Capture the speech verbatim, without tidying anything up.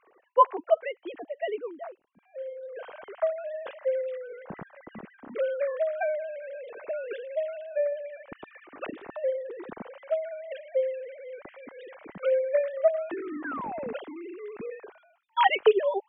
ఒక్కొక్క ప్రత్యేకత కలిగి ఉన్నాయి. అరటిలో